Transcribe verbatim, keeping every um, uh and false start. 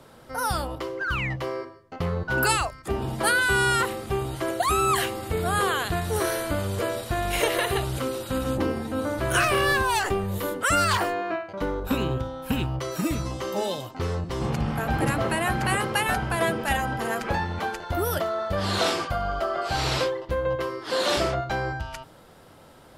Oh. Go! Ah! Ah! Ah! Ah! Hmm. Hmm. Hmm. Oh. Param param param param param param param. Good.